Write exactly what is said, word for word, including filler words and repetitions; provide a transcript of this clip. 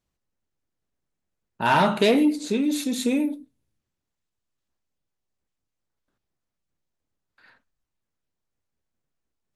Ah, ok, sí, sí, sí.